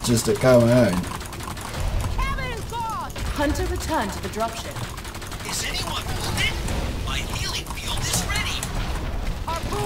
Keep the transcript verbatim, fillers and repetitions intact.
Just a coward. Hunter, return to the dropship. Is anyone wounded? My healing field is ready. Our